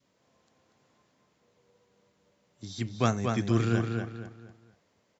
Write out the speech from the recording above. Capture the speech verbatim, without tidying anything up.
ебаный ты дурак